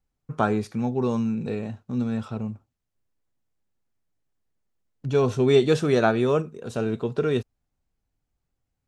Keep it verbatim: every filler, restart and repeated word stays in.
país, que no me acuerdo dónde, dónde me dejaron. Yo subí, yo subí el avión, o sea, el helicóptero y